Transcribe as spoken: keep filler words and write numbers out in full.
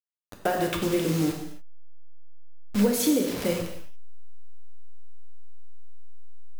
Pas de trouver le mot. Voici les faits.